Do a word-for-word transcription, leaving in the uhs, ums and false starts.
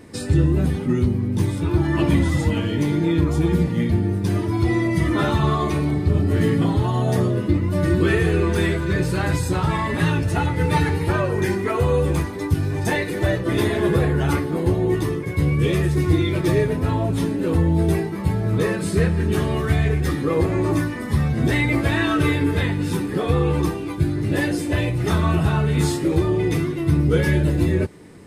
Still that cruise, I'll be singing to you. On the way home, we'll make this our song. I'm talking about cold and gold. Take it with me everywhere I go. It's tequila, baby, don't you know? Then sipping, you're ready to roll. Hanging down in Mexico, that state called Jalisco, where the